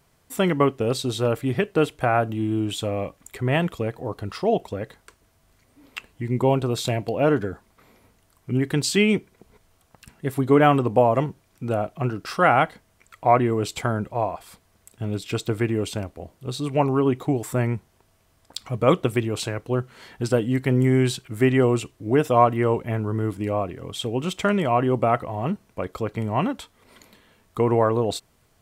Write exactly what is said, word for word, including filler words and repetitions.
The thing about this is that if you hit this pad, you use uh, command click or control click, you can go into the sample editor. And you can see, if we go down to the bottom, that under track, audio is turned off, and it's just a video sample. This is one really cool thing about the video sampler, is that you can use videos with audio and remove the audio. So we'll just turn the audio back on by clicking on it. Go to our little